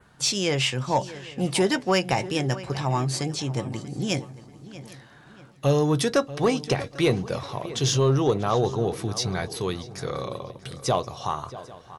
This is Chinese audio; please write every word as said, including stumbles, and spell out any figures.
企业的时候，你绝对不会改变的葡萄王生技的理念？呃，我觉得不会改变的哈，就是说，如果拿我跟我父亲来做一个比较的话，